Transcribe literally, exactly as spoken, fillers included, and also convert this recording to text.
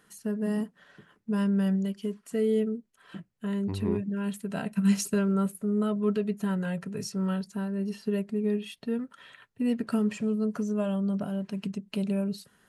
Ve ben memleketteyim. Yani Hı tüm hı. üniversitede arkadaşlarım aslında. Burada bir tane arkadaşım var sadece sürekli görüştüğüm. Bir de bir komşumuzun kızı var. Onunla da arada gidip geliyoruz.